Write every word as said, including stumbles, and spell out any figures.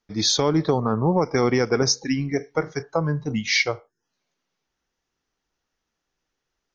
di solito una nuova teoria delle stringhe perfettamente liscia.